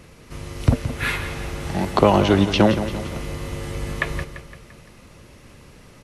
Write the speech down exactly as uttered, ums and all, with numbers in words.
Encore un joli pion.